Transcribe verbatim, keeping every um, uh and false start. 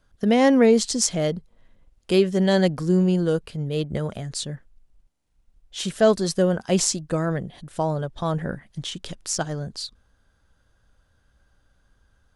The man raised his head, gave the nun a gloomy look, and made no answer. She felt as though an icy garment had fallen upon her, and she kept silence.